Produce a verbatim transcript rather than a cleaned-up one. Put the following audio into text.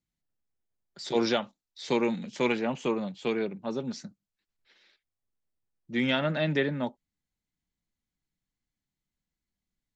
Soracağım. Sorum, soracağım sorunun. Soruyorum. Hazır mısın? Dünyanın en derin nok